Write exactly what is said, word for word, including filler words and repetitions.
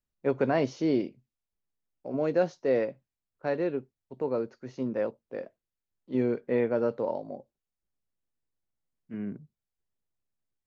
良くないし、思い出して帰れることが美しいんだよっていう映画だとは思う。うん。